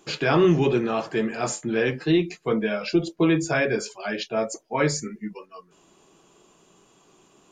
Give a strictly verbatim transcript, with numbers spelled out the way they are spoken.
Stern wurde nach dem Ersten Weltkrieg von der Schutzpolizei des Freistaats Preußen übernommen.